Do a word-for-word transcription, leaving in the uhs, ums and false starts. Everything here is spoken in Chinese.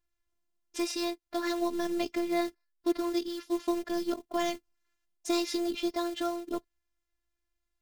这些都和我们每个人不同的衣服风格有关。在心理学当中有